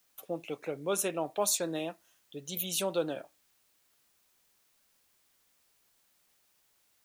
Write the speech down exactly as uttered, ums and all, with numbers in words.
affronte le club mosellan pensionnaire de division d'honneur.